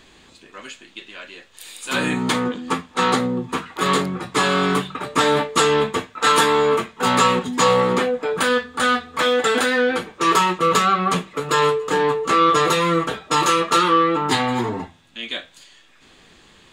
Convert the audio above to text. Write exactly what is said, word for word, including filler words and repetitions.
It's a bit rubbish, but you get the idea. So there you go.